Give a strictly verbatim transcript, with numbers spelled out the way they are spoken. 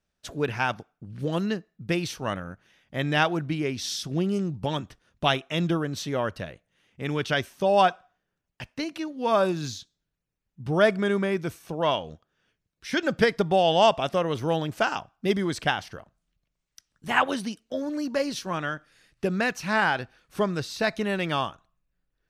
would have one base runner, and that would be a swinging bunt by Ender Inciarte, in which I thought, I think it was Bregman who made the throw. Shouldn't have picked the ball up. I thought it was rolling foul. Maybe it was Castro. That was the only base runner the Mets had from the second inning on.